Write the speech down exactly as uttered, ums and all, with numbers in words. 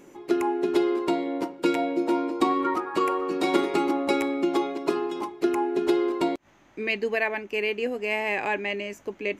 मेदू बड़ा बन के रेडी हो गया है और मैंने इसको प्लेट